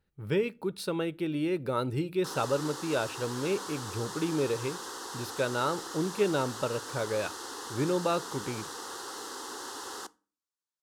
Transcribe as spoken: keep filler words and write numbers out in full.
वे कुछ समय के लिए गांधी के साबरमती आश्रम में एक झोपड़ी में रहे, जिसका नाम उनके नाम पर रखा गया, विनोबा कुटीर।